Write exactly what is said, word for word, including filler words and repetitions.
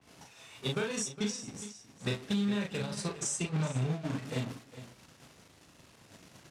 In various species, the female can also signal mood and